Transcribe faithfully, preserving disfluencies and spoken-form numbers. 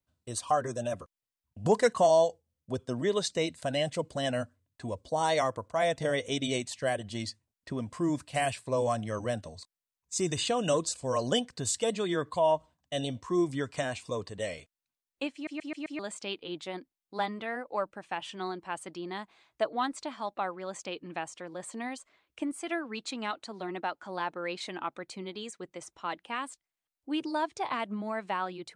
is harder than ever. Book a call with the Real Estate Financial Planner to apply our proprietary eighty-eight strategies to improve cash flow on your rentals. See the show notes for a link to schedule your call and improve your cash flow today. If you're a real estate agent, lender, or professional in Pasadena that wants to help our real estate investor listeners, consider reaching out to learn about collaboration opportunities with this podcast. We'd love to add more value to